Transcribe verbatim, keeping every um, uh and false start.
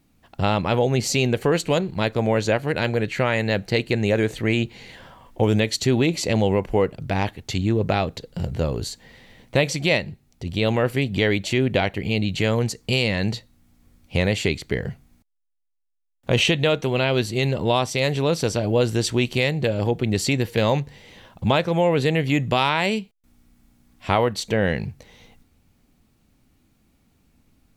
Um, I've only seen the first one, Michael Moore's Effort. I'm going to try and uh, take in the other three over the next two weeks, and we'll report back to you about uh, those. Thanks again to Gail Murphy, Gary Chu, Doctor Andy Jones, and Hannah Shakespeare. I should note that when I was in Los Angeles, as I was this weekend, uh, hoping to see the film, Michael Moore was interviewed by Howard Stern.